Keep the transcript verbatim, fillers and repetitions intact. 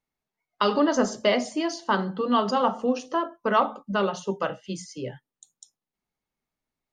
Algunes espècies fan túnels a la fusta prop de la superfície.